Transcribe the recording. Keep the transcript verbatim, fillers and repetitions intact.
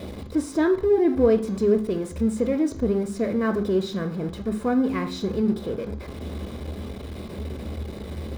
To stump another boy to do a thing is considered as putting a certain obligation on him to perform the action indicated.